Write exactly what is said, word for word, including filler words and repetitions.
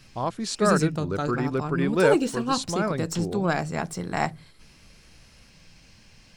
Off he started, lipperty, lipperty, lip, for the smiling pool. Mutta se tulee sieltä silleen